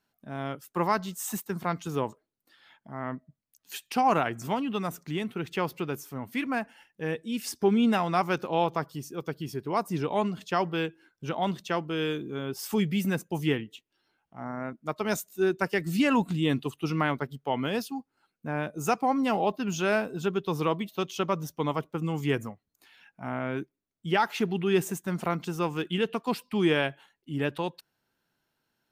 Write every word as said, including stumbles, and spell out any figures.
wprowadzić system franczyzowy. Wczoraj dzwonił do nas klient, który chciał sprzedać swoją firmę i wspominał nawet o takiej, o takiej sytuacji, że on chciałby, że on chciałby swój biznes powielić. Natomiast tak jak wielu klientów, którzy mają taki pomysł, zapomniał o tym, że żeby to zrobić, to trzeba dysponować pewną wiedzą. Jak się buduje system franczyzowy, ile to kosztuje, ile to